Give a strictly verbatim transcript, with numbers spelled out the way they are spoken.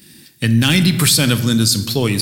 And ninety percent of Lynda's employees